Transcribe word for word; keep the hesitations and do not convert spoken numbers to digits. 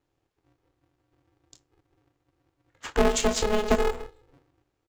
Включить видео.